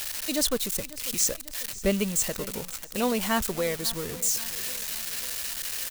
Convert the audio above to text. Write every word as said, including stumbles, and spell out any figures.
Just what you think, he said, bending his head a little, and only half aware of his words.